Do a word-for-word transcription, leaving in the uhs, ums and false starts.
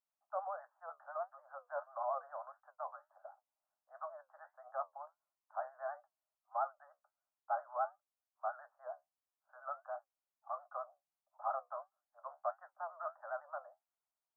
তবে এশীয় খেলা দুই হাজার নয় রে অনুষ্ঠিত হয়েছিল এবং এଥିରେ ସିଙ୍ଗାପୁର, ଥାଇଲ୍ୟାଣ୍ଡ, ମାଲଦ୍ୱୀପ, Taiwan, Malaysia, Sri Lanka, Hong Kong, Bharat ଏବଂ ପାକିସ୍ତାନର ଖେଳାଳିମାନେ